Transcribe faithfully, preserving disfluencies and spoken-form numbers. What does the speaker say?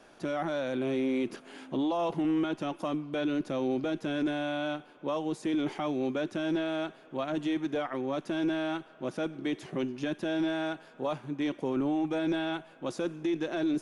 تعاليت. اللهم تقبل توبتنا واغسل حوبتنا وأجب دعوتنا وثبت حجتنا واهد قلوبنا وسدد ألسنتنا